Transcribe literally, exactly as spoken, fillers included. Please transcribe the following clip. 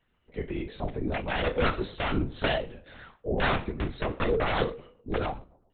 It could be something that my the sun said, or it could be something about, you know,